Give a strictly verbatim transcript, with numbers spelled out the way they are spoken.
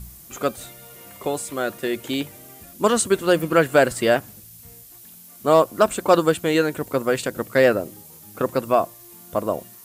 Na przykład kosmetyki. Można sobie tutaj wybrać wersję. No, dla przykładu weźmy jeden kropka dwadzieścia kropka jeden. Kropka dwa, pardon.